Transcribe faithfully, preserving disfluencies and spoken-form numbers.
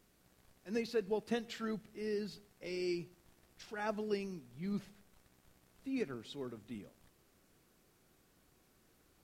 And they said, well, Tent Troop is a traveling youth theater sort of deal.